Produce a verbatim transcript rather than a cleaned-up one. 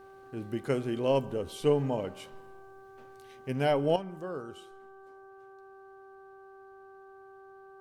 is because he loved us so much. In that one verse,